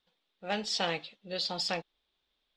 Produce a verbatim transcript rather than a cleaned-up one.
vingt-cinq, deux cent cinquante.